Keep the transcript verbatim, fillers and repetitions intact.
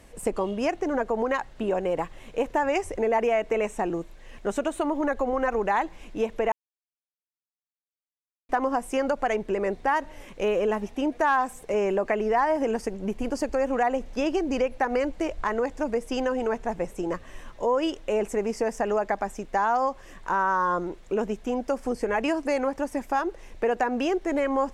se convierte en una comuna pionera, esta vez en el área de telesalud. Nosotros somos una comuna rural y esperamos estamos haciendo para implementar eh, en las distintas eh, localidades de los distintos sectores rurales lleguen directamente a nuestros vecinos y nuestras vecinas. Hoy el Servicio de Salud ha capacitado a um, los distintos funcionarios de nuestro CEFAM, pero también tenemos